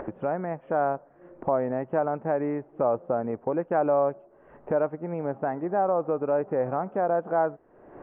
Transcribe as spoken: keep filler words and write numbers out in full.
تیترای مهشهر، پایینه کلانتری، ساسانی، پل کلاک، ترافیک نیمه سنگی در آزادراه تهران کرج غزنی.